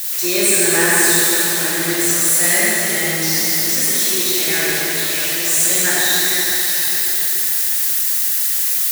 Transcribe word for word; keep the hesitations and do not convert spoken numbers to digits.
Years in the master plan, but it's said, and this is a huge area, okay? So much